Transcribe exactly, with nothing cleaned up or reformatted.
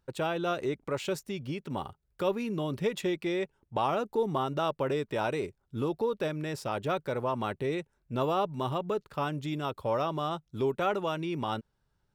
રચાયેલા એક પ્રશસ્તિ ગીતમાં, કવિ નોંધે છે કે, બાળકો માંદા પડે ત્યારે, લોકો તેમને સાજા કરવા માટે, નવાબ મહાબતખાનજીના ખોળામાં લોટાડવાની માન